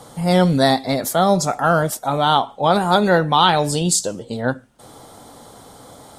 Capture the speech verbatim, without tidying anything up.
him that it fell to Earth about one hundred miles east of here.